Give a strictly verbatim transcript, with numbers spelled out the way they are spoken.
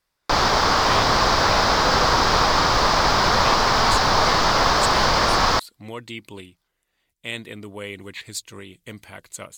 more deeply, and in the way in which history impacts us.